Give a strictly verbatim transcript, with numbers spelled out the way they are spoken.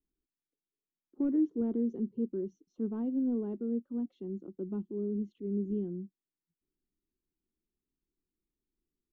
Porter's letters and papers survive in the library collections of the Buffalo History Museum.